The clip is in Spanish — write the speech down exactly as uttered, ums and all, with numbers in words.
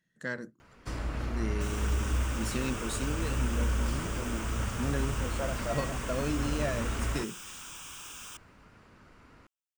Car de Misión Imposible, es un loco, ¿no? Como no le gusta usar hasta, hasta hoy día este,